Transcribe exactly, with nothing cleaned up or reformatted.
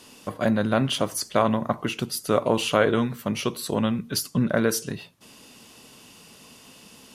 Auf eine Landschaftsplanung abgestützte Ausscheidung von Schutzzonen ist unerlässlich.